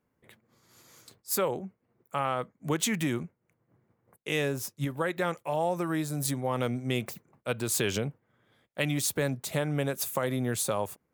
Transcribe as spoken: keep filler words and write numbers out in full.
So uh, what you do is you write down all the reasons you want to make a decision, and you spend ten minutes fighting yourself